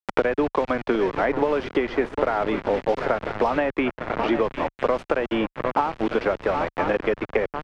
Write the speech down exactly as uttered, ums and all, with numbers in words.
V stredu komentujú najdôležitejšie správy o ochrane planéty, životnom prostredí a udržateľnej energetike.